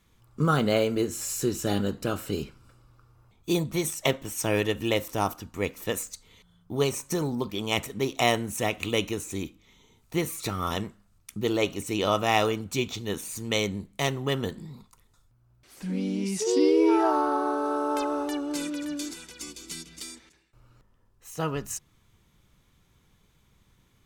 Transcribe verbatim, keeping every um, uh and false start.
My name is Susanna Duffy. In this episode of Left After Breakfast, we're still looking at the Anzac legacy. This time, the legacy of our Indigenous men and women. three C R. So it's